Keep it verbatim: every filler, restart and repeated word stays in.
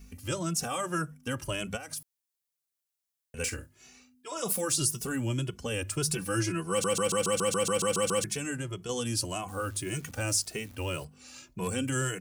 villains. However, their plan backfires. Doyle forces the three women to play a twisted version of Russ. Regenerative abilities allow her to incapacitate Doyle. Mohinder